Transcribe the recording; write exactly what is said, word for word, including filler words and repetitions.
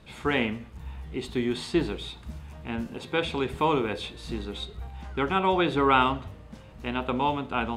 frame is to use scissors, and especially photo etch scissors. They're not always around, and at the moment I don't